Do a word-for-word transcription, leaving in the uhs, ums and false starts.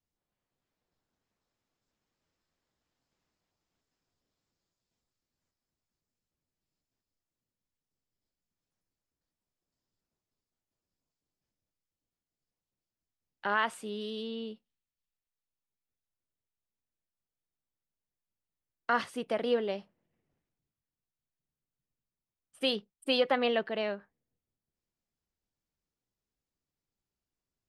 Ah, sí. Ah, sí, terrible. Sí, sí, yo también lo creo.